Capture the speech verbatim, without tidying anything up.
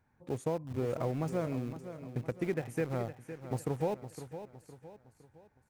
قصاد، او مثلا انت بتيجي تحسبها مصروفات